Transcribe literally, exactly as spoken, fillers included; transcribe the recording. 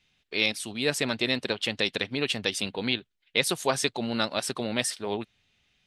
en su vida se mantiene entre ochenta y tres mil y ochenta y cinco mil. Eso fue hace como una, hace como un mes. Lo